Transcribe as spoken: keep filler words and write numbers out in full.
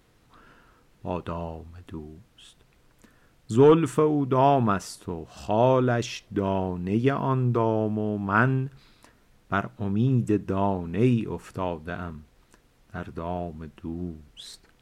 آدام دوست. زلف او دام است و خالش دانه آن دام و من بر امید دانه ای افتاده ام در دام دوست.